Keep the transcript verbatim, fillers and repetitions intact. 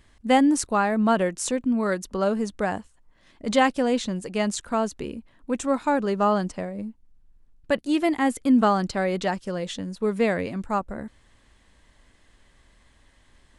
Then the squire muttered certain words below his breath, ejaculations against Crosbie, which were hardly voluntary, but even as involuntary ejaculations were very improper.